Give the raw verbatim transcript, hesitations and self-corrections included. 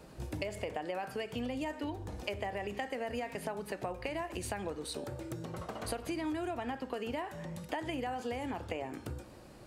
Beste talde batzuekin lehiatu eta errealitate berriak ezagutzeko aukera izango duzu. zortziehun euro banatuko dira talde irabazleen artean.